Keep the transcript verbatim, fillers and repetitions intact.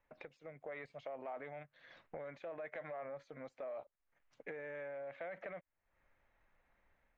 تلبسهم كويس ما شاء الله عليهم، وان شاء الله يكملوا على نفس المستوى. آه، خلينا نتكلم